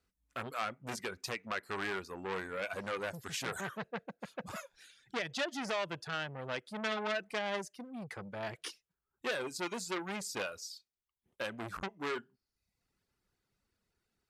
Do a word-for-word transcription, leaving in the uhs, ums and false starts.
I'm, I'm, this is going to take my career as a lawyer. I, I know that for sure. Yeah, judges all the time are like, you know what, guys, can we come back? Yeah, so this is a recess, and we, we're